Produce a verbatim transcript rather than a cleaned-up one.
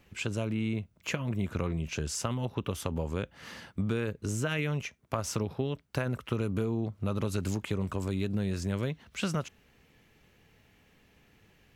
wyprzedzali ciągnik rolniczy, samochód osobowy, by zająć pas ruchu, ten, który był na drodze dwukierunkowej jednojezdniowej, przeznaczony